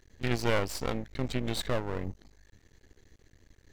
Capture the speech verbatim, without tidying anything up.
Jesus, and continues covering.